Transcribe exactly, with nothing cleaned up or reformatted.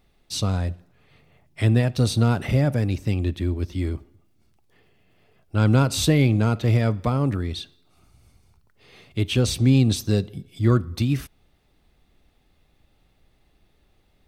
side. And that does not have anything to do with you. Now, I'm not saying not to have boundaries. It just means that your default